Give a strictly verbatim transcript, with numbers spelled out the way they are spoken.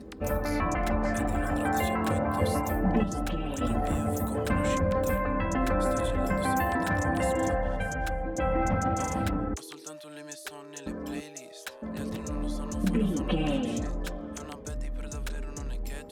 Soltanto le mie son nelle playlist, gli altri non lo sanno fare, fanno shit. È una Betty per davvero, non è catfish.